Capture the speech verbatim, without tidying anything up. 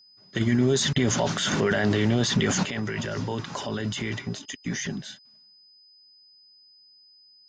The University of Oxford and the University of Cambridge are both collegiate institutions.